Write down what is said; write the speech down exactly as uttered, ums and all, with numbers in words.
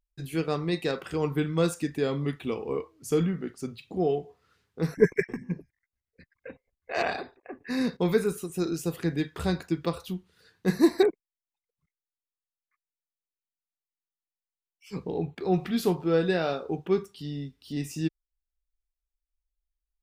séduire un mec et après enlever le masque et t'es un mec là. Euh, salut mec, ça te dit quoi, hein? En fait, ça, ça- ça- ça ferait des pranks de partout. En, en plus, on peut aller à- au pote qui, qui est si